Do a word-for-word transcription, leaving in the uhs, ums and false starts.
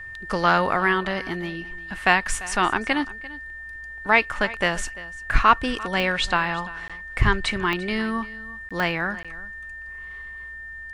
glow around it in the effects. So I'm going to right click this, copy layer style, come to my new layer,